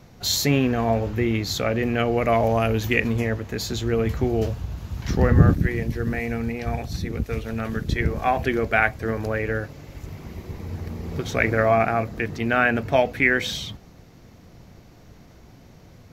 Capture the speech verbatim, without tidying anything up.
seen all of these, so I didn't know what all I was getting here, but this is really cool. Troy Murphy and Jermaine O'Neal. See what those are numbered to. I'll have to go back through them later. Looks like they're all out of fifty-nine. The Paul Pierce